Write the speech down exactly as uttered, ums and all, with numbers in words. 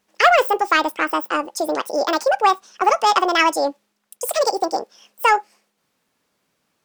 I want to simplify this process of choosing what to eat, and I came up with a little bit of an analogy just to kind of get you thinking. So